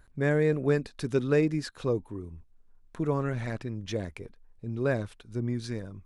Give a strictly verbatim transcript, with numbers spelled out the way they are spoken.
Marian went to the ladies' cloakroom, put on her hat and jacket, and left the museum.